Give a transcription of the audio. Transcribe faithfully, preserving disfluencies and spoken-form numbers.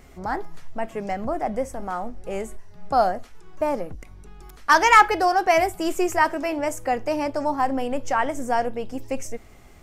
month, but remember that this amount is per parent. अगर आपके दोनों पेरेंट्स तीस तीस लाख रुपए इन्वेस्ट करते हैं तो वो हर महीने चालीस हजार रुपए की फिक्स